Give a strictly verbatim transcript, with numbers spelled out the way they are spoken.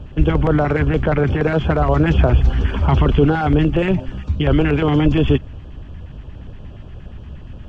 Entro por la red de carreteras aragonesas, afortunadamente, y al menos de momento se